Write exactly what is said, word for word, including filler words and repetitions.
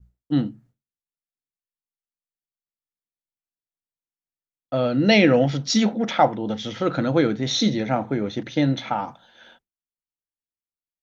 嗯，呃，内容是几乎差不多的，只是可能会有一些细节上会有一些偏差。